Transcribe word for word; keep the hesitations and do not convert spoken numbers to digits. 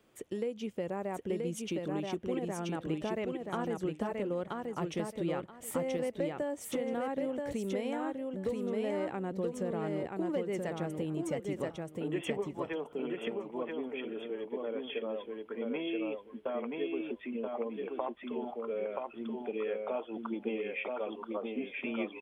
Legiferarea plebiscitului și punerea în aplicare a rezultatelor acestuia. Se repetă scenariul Crimea, domnule Anatol Țăranu. Cum vedeți această inițiativă? Desigur, vorbim și despre repetarea scenariului Crimeei, dar trebuie să ținem cont de faptul că între cazul Crimeei și cazul Transnistriei